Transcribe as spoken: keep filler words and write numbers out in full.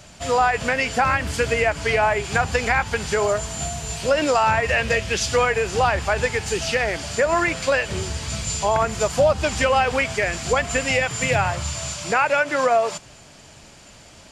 Lied many times to the F B I. Nothing happened to her. Flynn lied, and they destroyed his life. I think it's a shame. Hillary Clinton, on the fourth of July weekend, went to the F B I, not under oath.